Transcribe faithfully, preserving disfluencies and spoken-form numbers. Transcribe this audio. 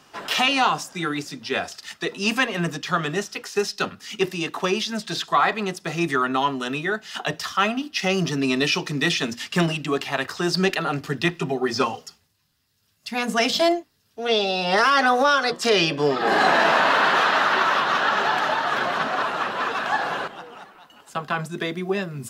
Chaos theory suggests that even in a deterministic system, if the equations describing its behavior are nonlinear, a tiny change in the initial conditions can lead to a cataclysmic and unpredictable result. Translation? Well, I don't want a table. Sometimes the baby wins.